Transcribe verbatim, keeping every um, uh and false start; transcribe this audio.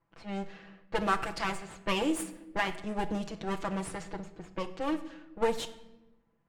to democratize the space, like you would need to do it from a systems perspective, which